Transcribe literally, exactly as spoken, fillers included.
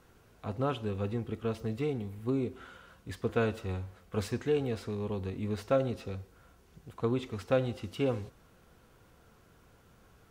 Однажды, в один прекрасный день, вы испытаете просветление своего рода, и вы станете, в кавычках, станете тем,